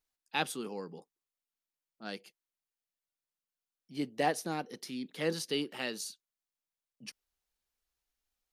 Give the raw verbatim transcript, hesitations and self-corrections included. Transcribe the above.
Absolutely horrible. Like, you, that's not a team. Kansas State has